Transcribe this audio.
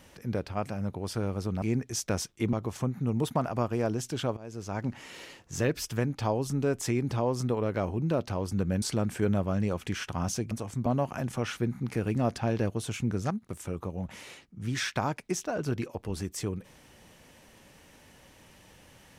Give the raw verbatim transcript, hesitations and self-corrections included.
in der Tat eine große Resonanz gehen, ist das immer gefunden. Nun muss man aber realistischerweise sagen, selbst wenn Tausende, Zehntausende oder gar Hunderttausende Menschen für Nawalny auf die Straße gehen, ist offenbar noch ein verschwindend geringer Teil der russischen Gesamtbevölkerung. Wie stark ist also die Opposition?